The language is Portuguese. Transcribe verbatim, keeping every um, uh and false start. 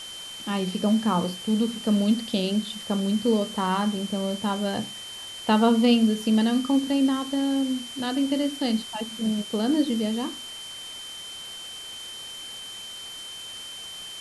Aí fica um caos, tudo fica muito quente, fica muito lotado, então eu tava, tava vendo assim, mas não encontrei nada, nada interessante. Tá com planos de viajar?